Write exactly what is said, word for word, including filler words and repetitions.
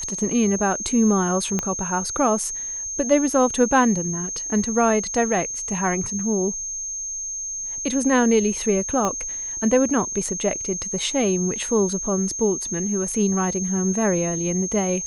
at an inn about two miles from Copperhouse Cross, but they resolved to abandon that and to ride direct to Harrington Hall. It was now nearly three o'clock, and they would not be subjected to the shame which falls upon sportsmen who are seen riding home very early in the day.